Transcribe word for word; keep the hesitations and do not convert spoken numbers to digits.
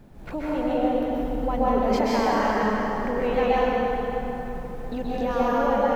พรุ่งนี้วันหยุดราชการรู้หรือยังหยุดยาวด้วย